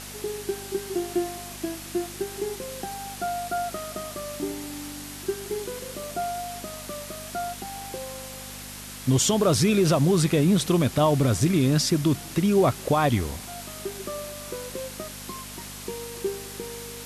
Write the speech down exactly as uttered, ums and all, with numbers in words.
No Som Brasilis, a música é instrumental brasiliense do Trio Aquário.